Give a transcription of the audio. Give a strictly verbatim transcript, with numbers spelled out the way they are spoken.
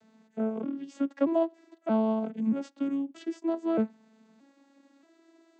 výsledkama a investorů při snaze